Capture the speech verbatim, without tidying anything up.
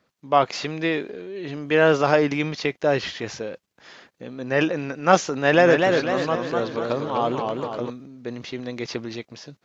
Bak şimdi, e, şimdi biraz daha ilgimi çekti açıkçası. E, nel- n- nasıl neler Neler yapıyorsun? yapıyorsun? Anlat Anlat biraz bakalım. bakalım. Ağırlık Ağırlık bakalım. Benim şeyimden geçebilecek misin?